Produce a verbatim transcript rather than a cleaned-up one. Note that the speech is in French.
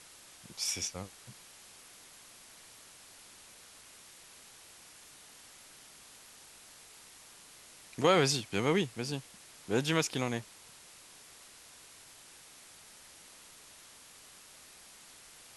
C'est ça. Ouais, vas-y. Bah, bah oui, vas-y. Bah, dis-moi ce qu'il en est.